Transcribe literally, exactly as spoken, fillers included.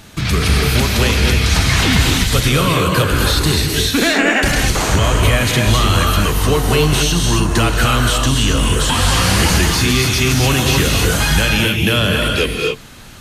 But they are a couple of stiffs. Broadcasting live from the Fort Wayne Subaru dot com studios. It's the T N T Morning Show, ninety-eight point nine.